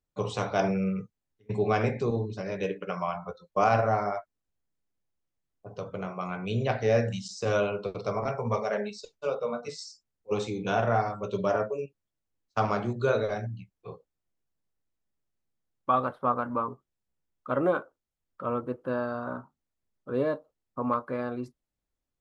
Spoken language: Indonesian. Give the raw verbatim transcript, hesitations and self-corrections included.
kerusakan lingkungan itu, misalnya dari penambangan batu bara atau penambangan minyak ya, diesel, terutama kan pembakaran diesel otomatis polusi udara, batu bara pun sama juga kan gitu. Sepakat, sepakat Bang. Karena kalau kita lihat pemakaian listrik